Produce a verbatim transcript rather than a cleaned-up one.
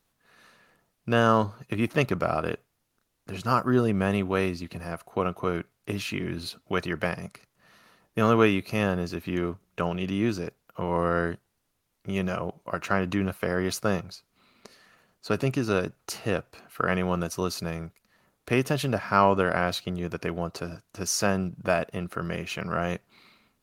Now, if you think about it, there's not really many ways you can have quote-unquote issues with your bank. The only way you can is if you don't need to use it or, you know, are trying to do nefarious things. So I think as a tip for anyone that's listening, pay attention to how they're asking you that they want to, to send that information, right?